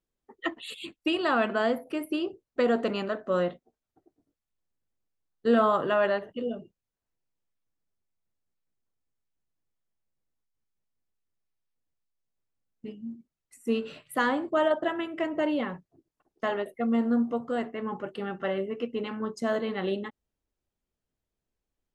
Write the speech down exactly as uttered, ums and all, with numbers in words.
Sí, la verdad es que sí, pero teniendo el poder. Lo, la verdad es que lo, sí. Sí, ¿saben cuál otra me encantaría? Tal vez cambiando un poco de tema porque me parece que tiene mucha adrenalina.